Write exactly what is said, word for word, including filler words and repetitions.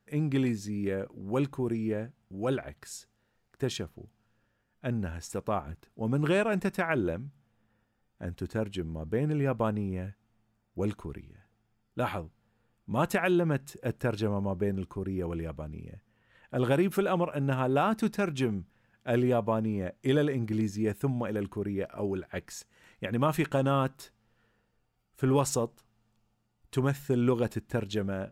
إنجليزية والكورية والعكس، اكتشفوا أنها استطاعت ومن غير أن تتعلم أن تترجم ما بين اليابانية والكورية. لاحظ، ما تعلمت الترجمة ما بين الكورية واليابانية. الغريب في الأمر أنها لا تترجم اليابانية إلى الإنجليزية ثم إلى الكورية أو العكس، يعني ما في قناة في الوسط تمثل لغة الترجمة